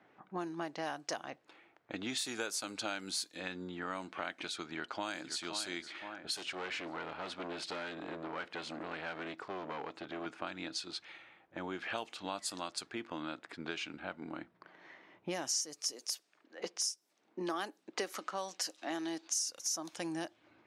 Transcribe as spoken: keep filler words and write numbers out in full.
when my dad died. And you see that sometimes in your own practice with your clients. Your You'll clients, see clients. a situation where the husband has died and the wife doesn't really have any clue about what to do with finances. And we've helped lots and lots of people in that condition, haven't we? Yes, it's it's it's not difficult, and it's something that